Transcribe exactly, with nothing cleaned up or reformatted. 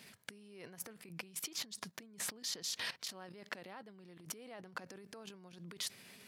Ты настолько эгоистичен, что ты не слышишь человека рядом или людей рядом, которые тоже, может быть,